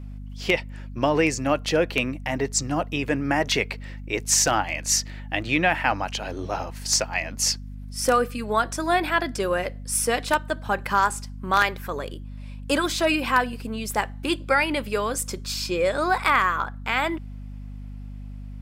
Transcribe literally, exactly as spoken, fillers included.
Yeah, Molly's not joking, and it's not even magic. It's science, and you know how much I love science. So if you want to learn how to do it, search up the podcast Mindfully. It'll show you how you can use that big brain of yours to chill out and